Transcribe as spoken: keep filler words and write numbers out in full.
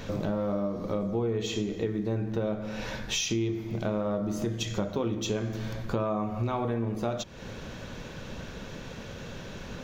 boje și evident și bisericii catolice că n-au renunțat.